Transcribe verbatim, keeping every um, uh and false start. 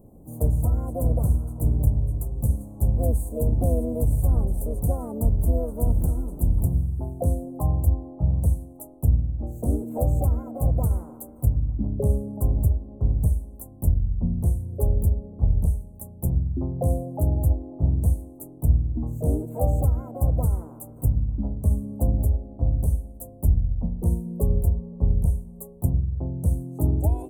Whistling Billy's song, she's gonna kill the hound. Shoot her shadow down. Shoot her shadow down.